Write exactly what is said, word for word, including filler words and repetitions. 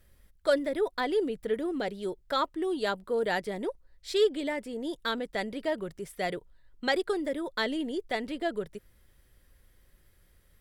కొందరు అలీ మిత్రుడు మరియు ఖాప్లూ యాబ్గో రాజాను షీ గిలాజీని ఆమె తండ్రిగా గుర్తిస్తారు, మరికొందరు అలీని తండ్రిగా గుర్తిస్తారు.